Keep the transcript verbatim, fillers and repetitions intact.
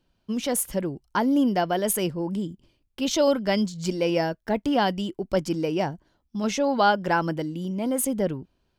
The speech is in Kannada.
ವಂಶಸ್ಥರು ಅಲ್ಲಿಂದ ವಲಸೆ ಹೋಗಿ ಕಿಶೋರ್ ಗಂಜ್ ಜಿಲ್ಲೆಯ ಕಟಿಯಾದಿ ಉಪಜಿಲ್ಲೆಯ ಮೊಶೊವಾ ಗ್ರಾಮದಲ್ಲಿ ನೆಲೆಸಿದರು.